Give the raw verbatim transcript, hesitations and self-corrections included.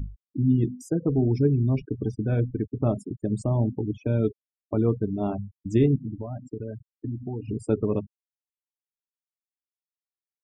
И с этого уже немножко проседают репутации, тем самым получают полеты на день, два, три позже с этого